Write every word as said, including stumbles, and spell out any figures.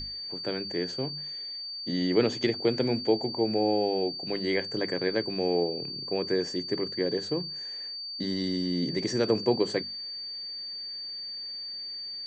justamente eso. Y bueno, si quieres cuéntame un poco cómo, cómo llegaste a la carrera, cómo, cómo te decidiste por estudiar eso y de qué se trata un poco. O sea,